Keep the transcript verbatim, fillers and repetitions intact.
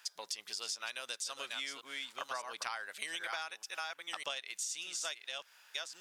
basketball team. Because listen, I know that some of you are probably tired of hearing about it, but it seems like they'll.